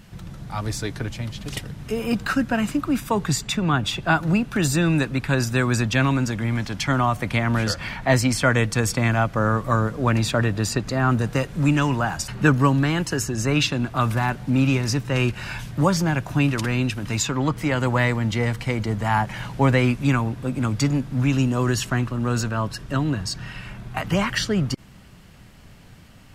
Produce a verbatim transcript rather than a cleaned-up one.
Obviously, it could have changed history. It could, but I think we focus too much. Uh, we presume that because there was a gentleman's agreement to turn off the cameras sure. as he started to stand up or, or when he started to sit down, that, that we know less. The romanticization of that media as if they, wasn't that a quaint arrangement? They sort of looked the other way when J F K did that, or they, you know, you know, didn't really notice Franklin Roosevelt's illness. They actually did.